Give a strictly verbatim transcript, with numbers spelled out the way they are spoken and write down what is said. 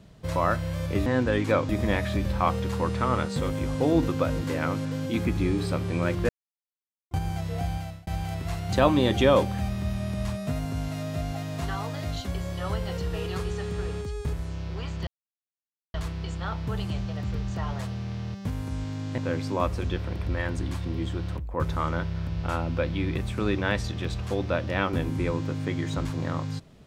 far is, and there you go. You can actually talk to Cortana. So if you hold the button down, you could do something like this. Tell me a joke. Knowledge is knowing a tomato is a fruit. Wisdom is not putting it in a fruit salad. There's lots of different commands that you can use with Cortana, uh, but you it's really nice to just hold that down and be able to figure something else.